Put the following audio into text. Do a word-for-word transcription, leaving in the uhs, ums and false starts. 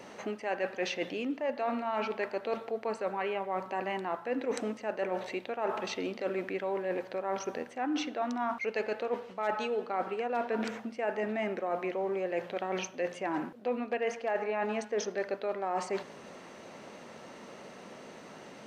funcția de președinte, doamna judecător Pupăză Maria Magdalena pentru funcția de locuitor al președintelui Biroului Electoral Județean și doamna judecător Badiu Gabriela pentru funcția de membru a Biroului Electoral Județean. Domnul Bereschi Adrian este judecător la secția